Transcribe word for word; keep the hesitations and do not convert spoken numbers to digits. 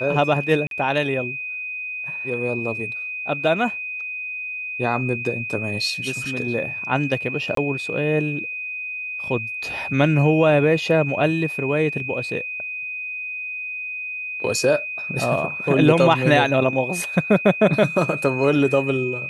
هات. هبهدلك، تعالى لي يلا. يا يلا بينا. ابدا انا. يا عم ابدأ انت، ماشي مش بسم مشكلة. الله، عندك يا باشا اول سؤال. خد. من هو يا باشا مؤلف رواية البؤساء؟ بؤساء. اه قول اللي لي هم طب احنا مين يعني، ال... ولا مؤاخذة. طب قول لي طب